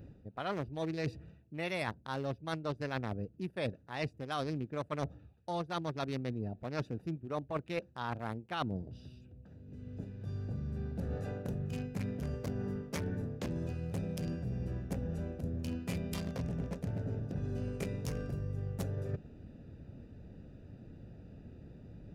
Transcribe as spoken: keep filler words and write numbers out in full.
para los móviles, Nerea a los mandos de la nave y Fer a este lado del micrófono, os damos la bienvenida. Poneos el cinturón porque arrancamos.